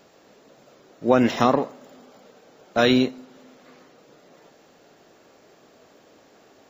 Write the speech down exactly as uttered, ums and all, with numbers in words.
وانحر أي